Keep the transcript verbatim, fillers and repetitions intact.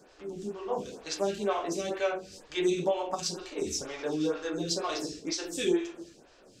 People, people love it. It's like, you know, it's like uh, giving the ball pass to the kids. I mean, they, they, they say, no, it's, it's a food